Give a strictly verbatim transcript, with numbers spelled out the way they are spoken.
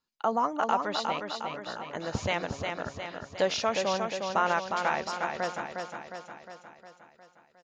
Along the Upper Snake River and the Salmon River, the Shoshone-Bannock tribes are present.